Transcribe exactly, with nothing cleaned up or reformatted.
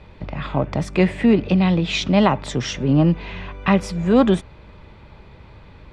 der Haut das Gefühl, innerlich schneller zu schwingen, als würdest